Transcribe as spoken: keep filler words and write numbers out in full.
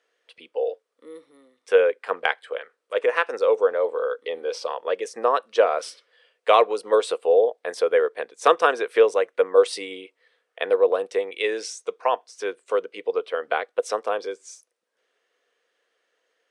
to people mm-hmm. to come back to him. Like, it happens over and over in this psalm. Like, it's not just God was merciful, and so they repented. Sometimes it feels like the mercy and the relenting is the prompt to, for the people to turn back, but sometimes it's